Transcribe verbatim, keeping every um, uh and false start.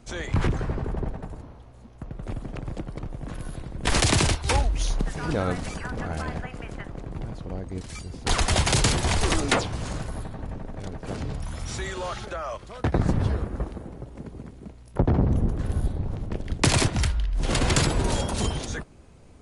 Oops. You know, right. That's what I get for this. C locked down.